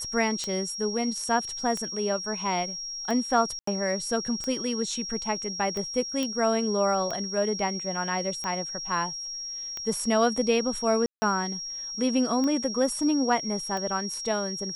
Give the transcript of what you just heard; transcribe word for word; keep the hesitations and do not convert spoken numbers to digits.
soft branches, the wind soughed pleasantly overhead, unfelt by her, so completely was she protected by the thickly growing laurel and rhododendron on either side of her path. The snow of the day before was gone, leaving only the glistening wetness of it on stones and